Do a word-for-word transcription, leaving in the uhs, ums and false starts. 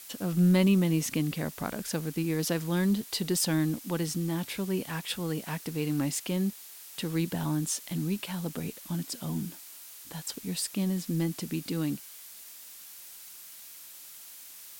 of many, many skincare products over the years, I've learned to discern what is naturally actually activating my skin to rebalance and recalibrate on its own. That's what your skin is meant to be doing.